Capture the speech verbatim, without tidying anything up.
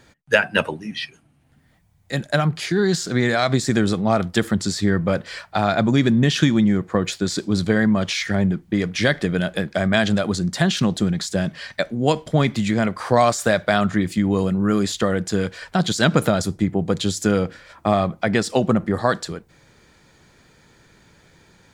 that never leaves you. And, and I'm curious, I mean, obviously there's a lot of differences here, but uh, I believe initially when you approached this, it was very much trying to be objective. And I, I imagine that was intentional to an extent. At what point did you kind of cross that boundary, if you will, and really started to not just empathize with people, but just to, uh, I guess, open up your heart to it?